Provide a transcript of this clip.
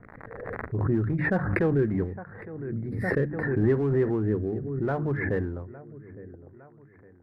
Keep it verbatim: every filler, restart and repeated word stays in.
Rue Richard Cœur de Lion, dix-sept, zéro zéro zéro, La Rochelle.